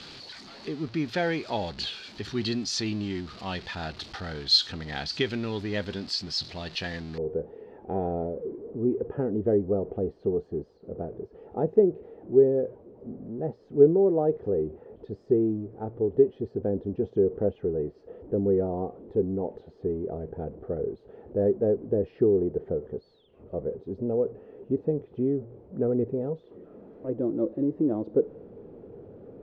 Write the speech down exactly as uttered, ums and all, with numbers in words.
It would be very odd if we didn't see new iPad Pros coming out, given all the evidence in the supply chain or the uh, we apparently very well-placed sources about this. I think we're less, we're more likely to see Apple ditch this event and just do a press release than we are to not see iPad Pros. They're, they're, they're surely the focus of it. Isn't that what you think? Do you know anything else? I don't know anything else, but